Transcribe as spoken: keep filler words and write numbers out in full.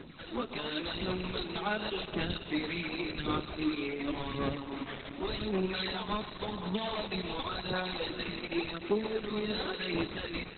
وكان يوما على الكافرين عسيرا ويوم يعض الظالم على يديه يقول يا ليتني